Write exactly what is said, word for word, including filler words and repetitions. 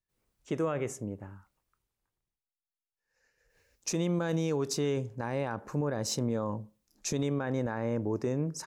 기도하겠습니다. 주님만이 오직 나의 아픔을 아시며 주님만이 나의 모든